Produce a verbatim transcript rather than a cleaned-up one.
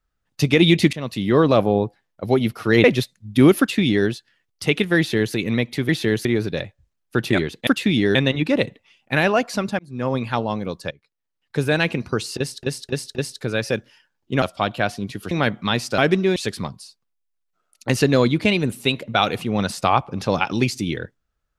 to get a YouTube channel to your level of what you've created, just do it for two years, take it very seriously, and make two very serious videos a day for two yep. years. And for two years, and then you get it. And I like sometimes knowing how long it'll take, because then I can persist, this, this, this, because I said, you know, I've podcasting YouTube for my, my stuff. I've been doing six months. I said, no, you can't even think about if you want to stop until at least a year.